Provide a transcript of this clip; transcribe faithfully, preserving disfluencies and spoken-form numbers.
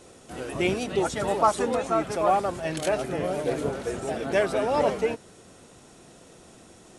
They need those opportunities. It's a lot of investment. There's a lot of things.